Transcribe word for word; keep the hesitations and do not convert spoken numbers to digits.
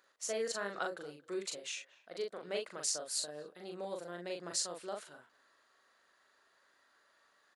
Say that I am ugly, brutish. I did not make myself so, any more than I made myself love her.